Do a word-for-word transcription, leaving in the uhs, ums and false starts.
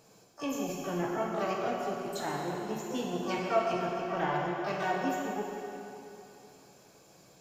Esistono, oltre ai prezzi ufficiali, listini e accordi particolari per la distribuzione